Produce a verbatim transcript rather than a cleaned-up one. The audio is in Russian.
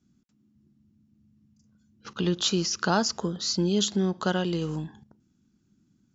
включи сказку снежную королеву